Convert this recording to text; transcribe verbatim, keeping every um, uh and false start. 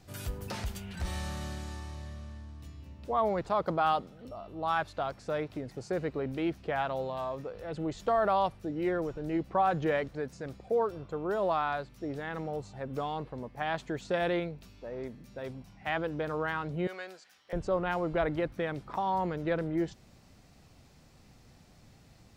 Well, when we talk about uh, livestock safety and specifically beef cattle, uh, as we start off the year with a new project, it's important to realize these animals have gone from a pasture setting, they, they haven't been around humans, and so now we've got to get them calm and get them used to